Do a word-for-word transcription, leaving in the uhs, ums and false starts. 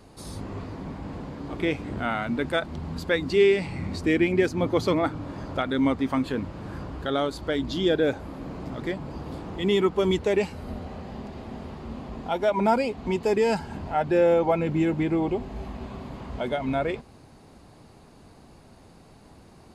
Okey, uh, dekat spek J, steering dia semua kosong lah, tak ada multifunction. Kalau spek G ada. Okey, ini rupa meter dia. Agak menarik, meter dia ada warna biru-biru tu, agak menarik.